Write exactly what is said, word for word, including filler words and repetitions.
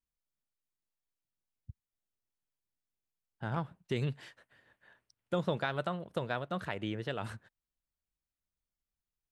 อ้าวจริงต้องสงกรานต์มันต้องสงกรานต์มันต้องขายดีไม่ใช่เหรอ